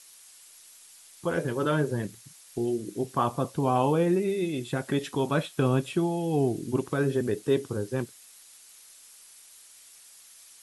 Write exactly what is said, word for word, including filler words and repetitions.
Por exemplo, vou dar um exemplo. O, o Papa atual, ele já criticou bastante o grupo L G B T, por exemplo.